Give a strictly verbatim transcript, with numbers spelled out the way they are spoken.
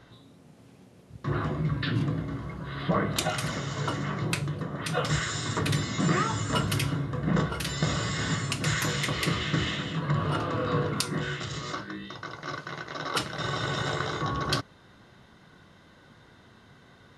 Round two, fight!